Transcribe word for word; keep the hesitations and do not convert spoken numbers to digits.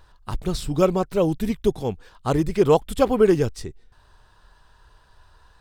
আপনার সুগার মাত্রা অতিরিক্ত কম আর এদিকে রক্তচাপও বেড়ে যাচ্ছে।